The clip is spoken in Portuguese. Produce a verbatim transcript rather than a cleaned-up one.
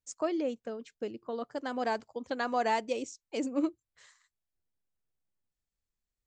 escolher. Então, tipo, ele coloca namorado contra namorado e é isso mesmo.